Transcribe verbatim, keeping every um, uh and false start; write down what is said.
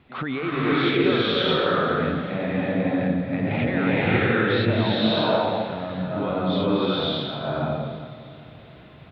created a stir and, and, and Herod herself was, was